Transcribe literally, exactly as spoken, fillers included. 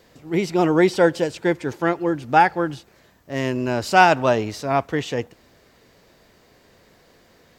He's going to research that scripture frontwards, backwards, and uh, sideways. I appreciate that.